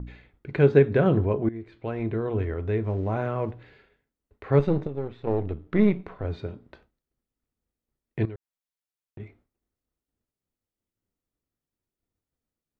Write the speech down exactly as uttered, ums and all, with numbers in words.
Because they've done what we explained earlier. They've allowed the presence of their soul to be present in their body.